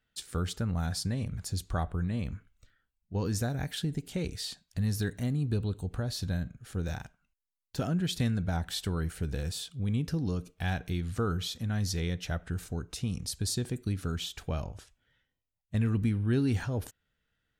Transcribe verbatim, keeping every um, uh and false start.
his first and last name. It's his proper name. Well, is that actually the case? And is there any biblical precedent for that? To understand the backstory for this, we need to look at a verse in Isaiah chapter fourteen, specifically verse twelve. And it will be really helpful